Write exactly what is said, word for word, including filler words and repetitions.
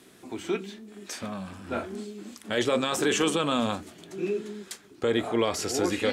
Pusut? Da. Da. Aici la noastră e și o zonă periculoasă, să zic așa.